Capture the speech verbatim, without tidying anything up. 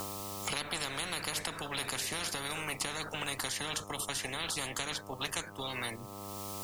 Ràpidament aquesta publicació esdevé un mitjà de comunicació dels professionals i encara es publica actualment.